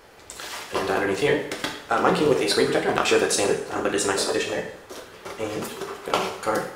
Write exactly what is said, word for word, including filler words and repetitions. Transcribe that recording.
And underneath here, uh, mine came with a screen protector. I'm not sure if that's standard, um, but it is a nice addition there. And got a card.